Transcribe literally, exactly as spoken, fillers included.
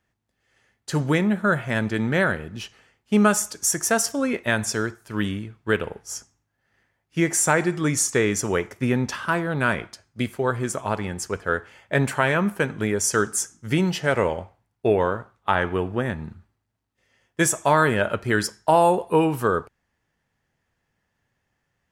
To win her hand in marriage, he must successfully answer three riddles. He excitedly stays awake the entire night before his audience with her and triumphantly asserts vincerò, or I will win. This aria appears all over